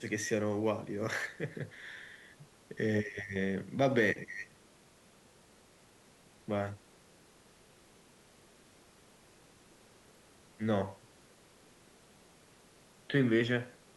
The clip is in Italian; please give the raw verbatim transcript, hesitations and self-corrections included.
che siano uguali, no? Eh, vabbè, vai. No. Tu invece?